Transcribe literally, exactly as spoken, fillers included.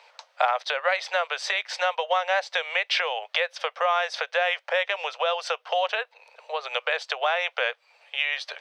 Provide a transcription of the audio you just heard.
After race number six, number one Aston Mitchell gets the prize for Dave Peckham, was well supported. Wasn't the best away, but used